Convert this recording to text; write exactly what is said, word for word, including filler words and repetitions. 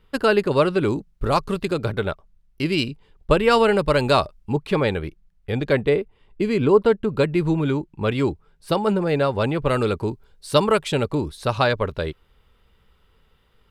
దీర్ఘకాలిక వరదలు ప్రాకృతిక ఘటన, ఇవి పర్యావరణ పరంగా ముఖ్యమైనవి ఎందుకంటే ఇవి లోతట్టు గడ్డి భూములు మరియు సంబంధమైన వన్యప్రాణులకు సంరక్షణకు సహాయపడతాయి.